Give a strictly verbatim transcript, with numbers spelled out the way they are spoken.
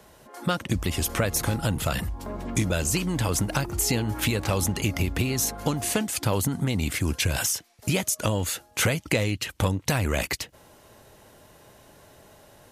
Marktübliche Spreads können anfallen. Über siebentausend Aktien, viertausend E T Ps und fünftausend Mini-Futures. Jetzt auf tradegate punkt direct.